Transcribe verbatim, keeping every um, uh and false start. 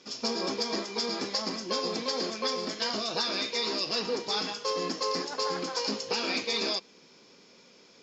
Sabe que yo soy su pana. Sabe que yo